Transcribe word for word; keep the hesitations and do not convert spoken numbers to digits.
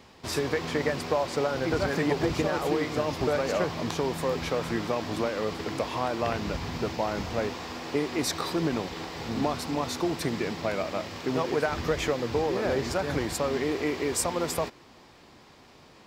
To victory against Barcelona, exactly. doesn't it? You're picking out a weak examples later. I'm sure we'll show a few examples later of, of the high line that, that Bayern play. It, it's criminal. Mm. My, my school team didn't play like that. It Not was, without pressure on the ball, yeah, at least. Exactly. Yeah. So it, it, it's some of the stuff.